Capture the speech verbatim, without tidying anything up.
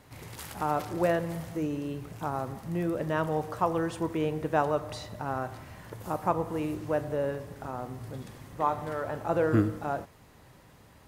Uh, when the um, new enamel colors were being developed, uh, uh, probably when the um, when Wagner and other hmm. uh,